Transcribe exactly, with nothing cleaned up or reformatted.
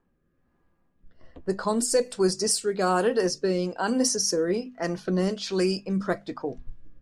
The concept was disregarded as being unnecessary and financially impractical.